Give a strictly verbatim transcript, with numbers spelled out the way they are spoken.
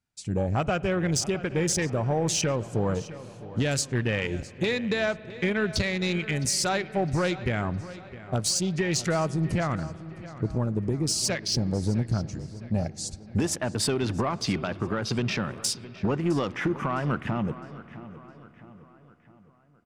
Yesterday. I thought they were going to skip it. They saved the whole show for it yesterday. In-depth, entertaining, insightful breakdown of C J Stroud's encounter with one of the biggest sex symbols in the country. Next. This episode is brought to you by Progressive Insurance. Whether you love true crime or comedy,